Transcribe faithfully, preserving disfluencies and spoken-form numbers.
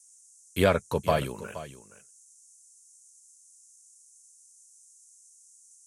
Jarkko Pajunen.